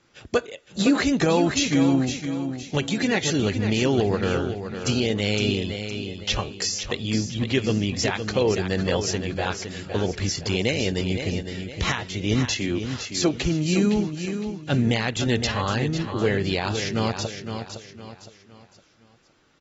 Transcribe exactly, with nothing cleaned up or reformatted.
But you can go you can to, go to, like, you can actually, like, mail order D N A chunks that you, you give them the exact code, and then they'll send you back a little piece of D N A, and then you can patch it into. So can you imagine a time where the astronauts